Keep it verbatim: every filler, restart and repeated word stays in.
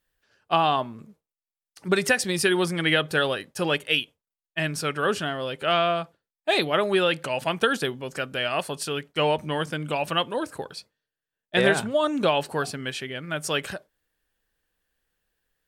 Um, but he texted me. He said he wasn't going to get up there like till like eight. And so Deroche and I were like, uh, hey, why don't we like golf on Thursday? We both got the day off. Let's like go up north and golf an up north course. And yeah. there's one golf course in Michigan that's like